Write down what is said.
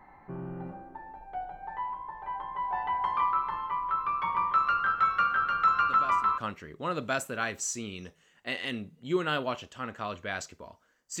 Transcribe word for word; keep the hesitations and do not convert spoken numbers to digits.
The best in the country. One of the best that I've seen. And, and you and I watch a ton of college basketball.